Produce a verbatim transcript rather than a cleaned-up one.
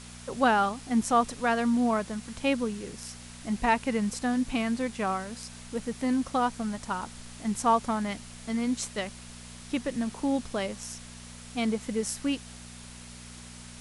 it well, and salt it rather more than for table use, and pack it in stone pans or jars, with a thin cloth on the top, and salt on it an inch thick. Keep it in a cool place, and if it is sweet